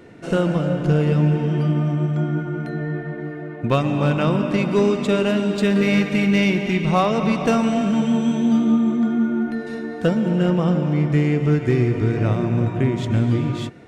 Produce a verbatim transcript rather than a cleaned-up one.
वङ्मनौति गोचरञ्च नेति नेति भावितम् तं नमामि देवदेव रामकृष्णमीश।